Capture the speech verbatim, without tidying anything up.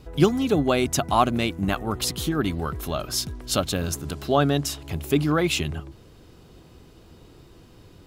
You'll need a way to automate network security workflows, such as the deployment, configuration,